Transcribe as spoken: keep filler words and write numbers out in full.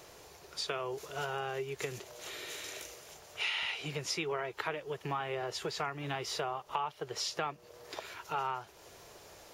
So uh, you can you can see where I cut it with my uh, Swiss Army knife saw off of the stump. Uh,